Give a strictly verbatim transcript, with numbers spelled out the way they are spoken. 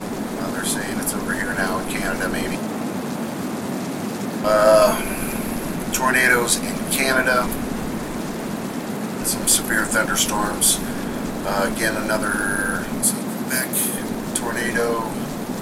Uh, they're saying it's over here now in Canada, maybe. Uh, tornadoes in Canada. Some severe thunderstorms. Uh, again, another let's see, Quebec tornado.